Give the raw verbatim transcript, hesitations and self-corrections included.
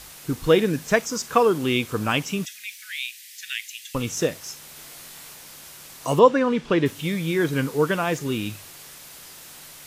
who played in the Texas Colored League from nineteen twenty-three to nineteen twenty-six. Although they only played a few years in an organized league,